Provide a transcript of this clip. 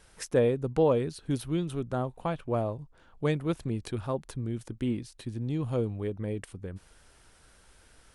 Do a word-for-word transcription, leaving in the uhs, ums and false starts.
Next day, the boys, whose wounds were now quite well, went with me to help to move the bees to the new home we had made for them.